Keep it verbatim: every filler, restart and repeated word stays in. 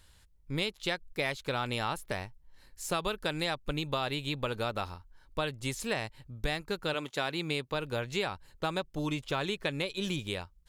में cheque cash कराने आस्तै सबर कन्नै अपनी बारी गी बलगा दा हा, पर जिसलै बैंक कर्मचारी मेरे पर गरजेआ तां में पूरी चाल्ली कन्नै हिल्ली गेआ।